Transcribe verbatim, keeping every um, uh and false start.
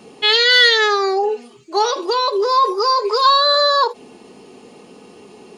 Go, go, go, go, go!